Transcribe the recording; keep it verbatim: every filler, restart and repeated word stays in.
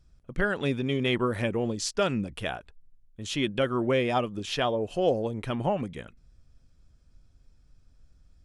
Apparently the new neighbor had only stunned the cat, and she had dug her way out of the shallow hole and come home again.